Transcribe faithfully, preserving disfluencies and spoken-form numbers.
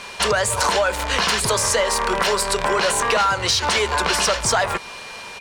Du hast Rolf, bist doch selbstbewusst, obwohl das gar nicht geht. Du bist verzweifelt.